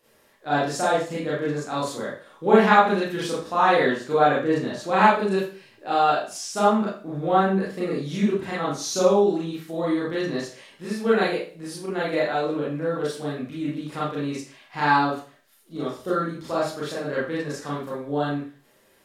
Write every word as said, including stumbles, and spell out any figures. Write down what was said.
uh, decide to take their business elsewhere? What happens if your suppliers go out of business? What happens if uh, some one thing that you depend on solely for your business? This is when I get this is when I get a little bit nervous when B two B companies have, you know, thirty plus percent of their business coming from one